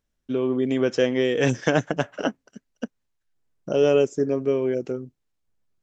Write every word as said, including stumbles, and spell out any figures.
लोग भी नहीं बचेंगे अगर अस्सी नब्बे हो गया तो।